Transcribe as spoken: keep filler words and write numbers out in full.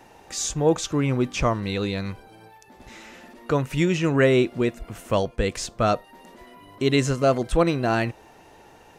Smokescreen with Charmeleon, Confusion Ray with Vulpix, but it is a level twenty-nine.